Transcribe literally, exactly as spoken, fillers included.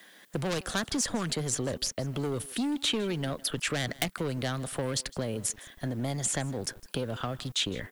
The boy clapped his horn to his lips and blew a few cheery notes which ran echoing down the forest glades, and the men assembled gave a hearty cheer.